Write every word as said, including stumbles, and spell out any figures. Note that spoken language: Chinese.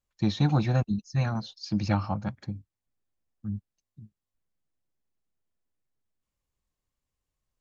对，所以我觉得你这样是比较好的，对，嗯。